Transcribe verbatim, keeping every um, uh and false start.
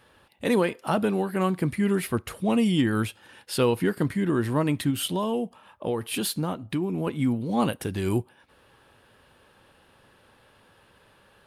Anyway, I've been working on computers for twenty years, so if your computer is running too slow or it's just not doing what you want it to do,